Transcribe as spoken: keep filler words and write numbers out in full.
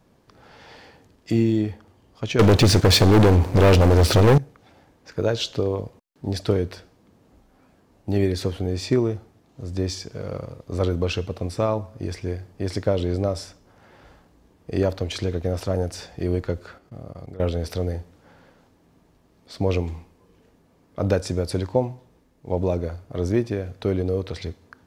И хочу обратиться ко всем людям, гражданам этой страны, сказать, что не стоит не верить в собственные силы. Здесь э, зарыт большой потенциал. Если, если каждый из нас, и я в том числе как иностранец, и вы как э, граждане страны, сможем отдать себя целиком во благо развития той или иной отрасли,